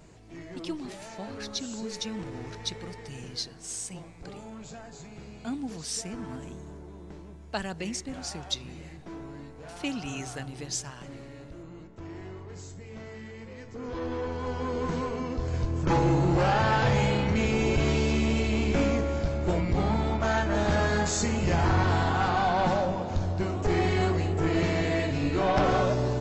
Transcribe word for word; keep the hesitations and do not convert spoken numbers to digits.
e que uma forte luz de amor te proteja sempre. Amo você, mãe. Parabéns pelo seu dia. Feliz aniversário. Flua em mim como um manancial.